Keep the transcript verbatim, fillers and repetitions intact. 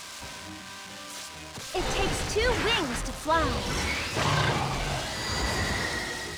It takes two wings to fly.